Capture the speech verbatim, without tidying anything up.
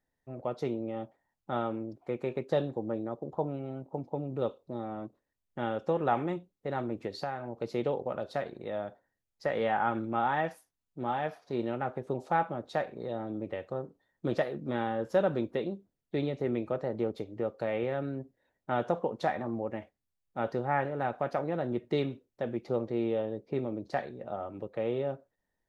Ừm, quá trình, ờ, ờm, cái cái cái chân của mình nó cũng không không không được, ờ, ờ, tốt lắm ấy. Thế là mình chuyển sang một cái chế độ, gọi là, chạy, ờ, chạy, à, em a ép. em a ép thì nó là cái phương pháp mà chạy, ờ, mình để có mình chạy mà rất là bình tĩnh. Tuy nhiên thì mình có thể điều chỉnh được cái, ưm, à, tốc độ chạy là một này. Và thứ hai nữa là quan trọng nhất là nhịp tim. Tại vì thường thì, ờ, khi mà mình chạy ở một cái,